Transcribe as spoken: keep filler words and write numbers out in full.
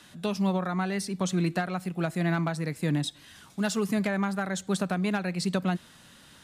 dos nuevos ramales y posibilitar la circulación en ambas direcciones. Una solución que además da respuesta también al requisito planteado